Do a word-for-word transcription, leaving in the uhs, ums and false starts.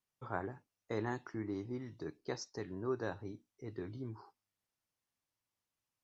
Rurale, elle inclut les villes de Castelnaudary et de Limoux.